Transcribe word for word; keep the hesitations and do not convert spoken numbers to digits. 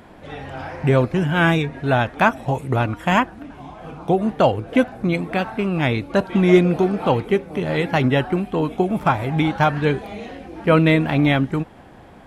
Điều thứ hai là các hội đoàn khác cũng tổ chức những các cái ngày tất niên, cũng tổ chức cái ấy, thành ra chúng tôi cũng phải đi tham dự. Cho nên anh em chúng